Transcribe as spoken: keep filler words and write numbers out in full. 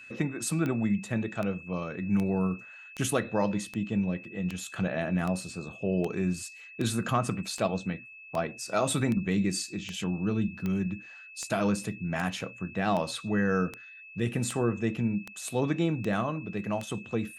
I think that's something that we tend to kind of uh, ignore, just like broadly speaking, like in just kind of analysis as a whole, is is the concept of styles make fights. I also think Vegas is just a really good stylistic matchup for Dallas, where they can sort of they can slow the game down, but they can also play